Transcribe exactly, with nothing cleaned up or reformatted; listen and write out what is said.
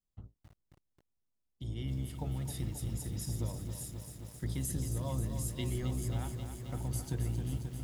E ele ficou muito feliz em receber esses dólares, porque esses dólares ele ia usar para construir